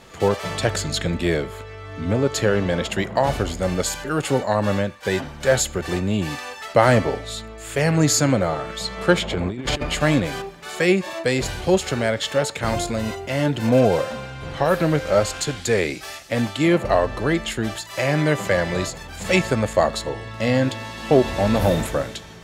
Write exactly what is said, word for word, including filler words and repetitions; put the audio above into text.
Port Texans can give. Military ministry offers them the spiritual armament they desperately need. Bibles, family seminars, Christian leadership training, faith-based post-traumatic stress counseling, and more. Partner with us today and give our great troops and their families faith in the foxhole and hope on the home front.